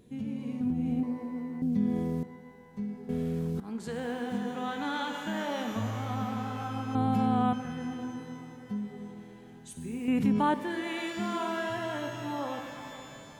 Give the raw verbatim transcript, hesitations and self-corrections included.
Σπίτι πατρίδα έχω,